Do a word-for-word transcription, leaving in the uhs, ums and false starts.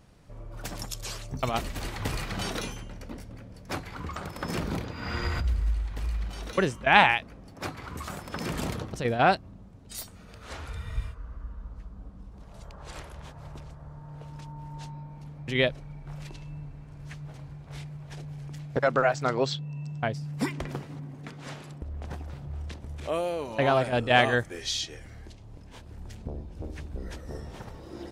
Come on. What is that? I'll take that. What'd you get? I got brass knuckles. Nice. Oh, I got like a I dagger. Love this shit.